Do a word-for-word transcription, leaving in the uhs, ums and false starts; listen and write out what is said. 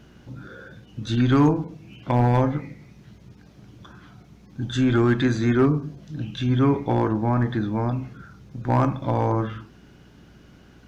zero or zero, it is zero, zero or one, it is one, one or